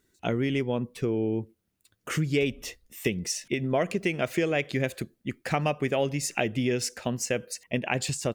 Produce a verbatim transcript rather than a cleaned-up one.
I really want to create things. In marketing, I feel like you have to, you come up with all these ideas, concepts, and I just thought,